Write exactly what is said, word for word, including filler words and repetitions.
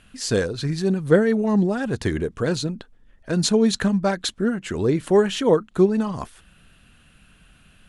He says he's in a very warm latitude at present, and so he's come back spiritually for a short cooling off.